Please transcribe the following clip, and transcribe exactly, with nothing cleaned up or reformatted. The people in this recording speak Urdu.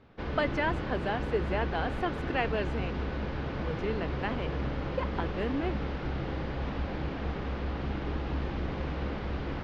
پچاس ہزار سے زیادہ سبسکرائبرز ہیں۔ مجھے لگتا ہے کہ اگر میں